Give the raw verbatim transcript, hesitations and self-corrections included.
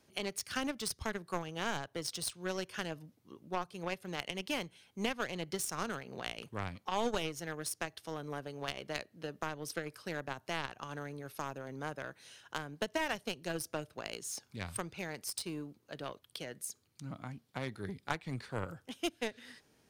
And it's kind of just part of growing up, is just really kind of walking away from that. And again, never in a dishonoring way. Right. Always in a respectful and loving way. That the Bible's very clear about that, honoring your father and mother. Um, but that, I think, goes both ways, yeah. from parents to adult kids. No, I, I agree. I concur.